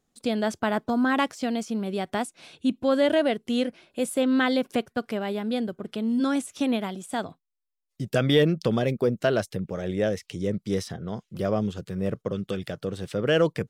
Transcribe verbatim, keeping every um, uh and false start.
tiendas para tomar acciones inmediatas y poder revertir ese mal efecto que vayan viendo, porque no es generalizado. Y también tomar en cuenta las temporalidades que ya empiezan, ¿no? Ya vamos a tener pronto el catorce de febrero, que